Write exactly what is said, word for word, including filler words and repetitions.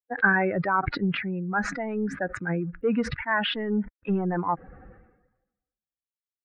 I adopt and train Mustangs. That's my biggest passion, and I'm off